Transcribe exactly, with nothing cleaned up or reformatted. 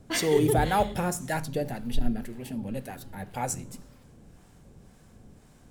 So if I now pass that joint admission and matriculation, but let us, I pass it,